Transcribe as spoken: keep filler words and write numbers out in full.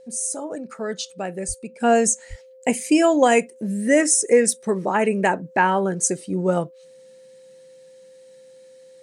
I'm so encouraged by this because I feel like this is providing that balance, if you will.